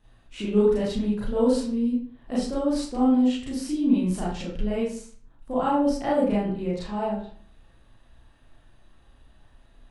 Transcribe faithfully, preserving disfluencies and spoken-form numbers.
She looked at me closely, as though astonished to see me in such a place, for I was elegantly attired.